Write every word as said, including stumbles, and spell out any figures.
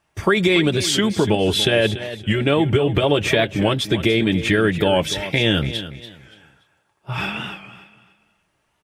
Pre-game of the Super Bowl said, you know Bill Belichick wants the game in Jared Goff's hands.